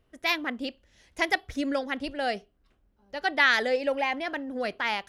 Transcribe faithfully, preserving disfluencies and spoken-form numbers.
แจ้งพันทิปฉันจะพิมพ์ลงพันทิปเลยแล้วก็ด่าเลยไอ้โรงแรมเนี่ยมันห่วยแตก